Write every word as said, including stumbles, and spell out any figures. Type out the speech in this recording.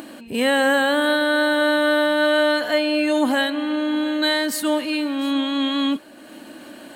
يا أيها الناس إن